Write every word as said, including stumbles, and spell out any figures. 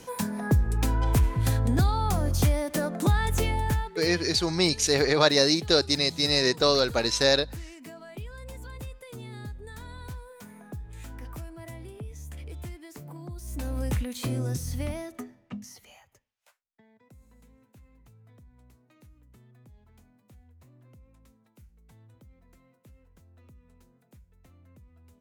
Es, es un mix, es, es variadito, tiene, tiene de todo al parecer.